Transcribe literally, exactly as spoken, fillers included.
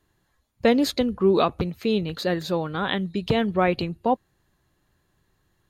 Peniston grew up in Phoenix, Arizona and began writing pop